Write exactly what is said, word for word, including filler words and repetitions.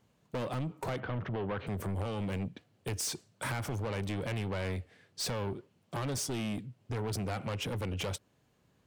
Well, I'm quite comfortable working from home, and it's half of what I do anyway. So honestly, there wasn't that much of an adjustment.